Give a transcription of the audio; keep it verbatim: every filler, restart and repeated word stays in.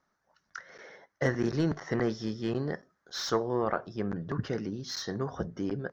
ad ilint tnagiyin sɣur yimeddukkal-is n uxeddim